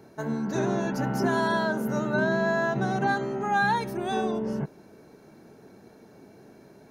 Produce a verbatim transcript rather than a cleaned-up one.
And do to test the limit and break through.